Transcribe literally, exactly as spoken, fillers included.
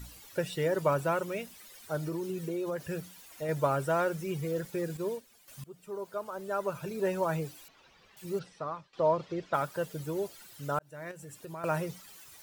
त शेयर बाज़ार में अंदरूनी ॾे वठि ऐं बाज़ार जी हेरफेर जो बुछड़ो कमु अञा बि हली रहियो आहे। इहो साफ़ तौर ते ताक़त जो नाजाइज़ इस्तेमालु आहे।